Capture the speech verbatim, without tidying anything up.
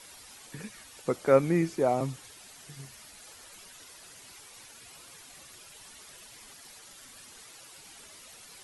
فكرنيش يا عم.